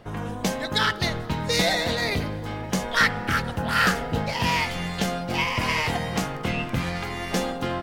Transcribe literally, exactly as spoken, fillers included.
You got me feeling like I can fly.